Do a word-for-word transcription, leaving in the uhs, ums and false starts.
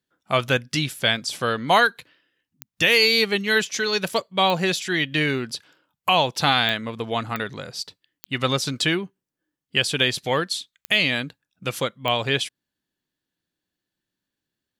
of the defense for Mark, Dave, and yours truly, the Football History Dudes, all time of the one hundred list. You've been listening to Yesterday Sports and the Football History.